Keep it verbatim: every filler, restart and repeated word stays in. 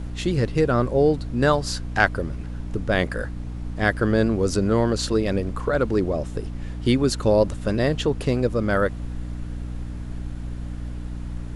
She had hit on old Nels Ackerman, the banker. Ackerman was enormously and incredibly wealthy. He was called the financial king of America.